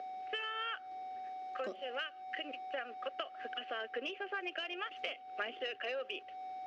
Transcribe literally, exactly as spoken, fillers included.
今週はくにちゃんこと深澤くにひささんに代わりまして毎週火曜日